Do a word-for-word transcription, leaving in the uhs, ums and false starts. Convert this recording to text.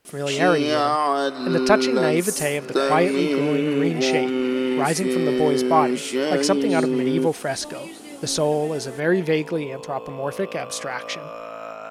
familiarity with him, and the touching naivete of the quietly glowing green shape rising from the boy's body, like something out of a medieval fresco. The soul is a very vaguely anthropomorphic abstraction.